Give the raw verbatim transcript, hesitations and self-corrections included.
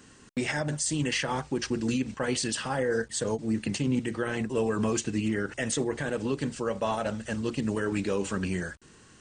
We haven't seen a shock which would leave prices higher, so we've continued to grind lower most of the year. And so we're kind of looking for a bottom and looking to where we go from here.